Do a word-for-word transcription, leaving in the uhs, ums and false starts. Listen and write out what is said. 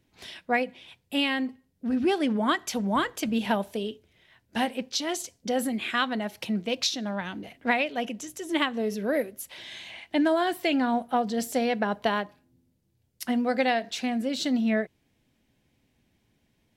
right? And we really want to want to be healthy, but it just doesn't have enough conviction around it, right? Like it just doesn't have those roots. And the last thing I'll, I'll just say about that, and we're going to transition here.